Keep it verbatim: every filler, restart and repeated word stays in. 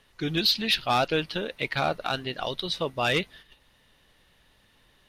Genüsslich radelte Eckhart an den Autos vorbei.